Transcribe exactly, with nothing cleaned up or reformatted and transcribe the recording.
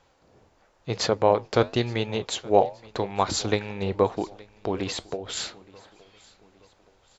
It's about thirteen minutes' walk to Marsiling Neighbourhood Police Post.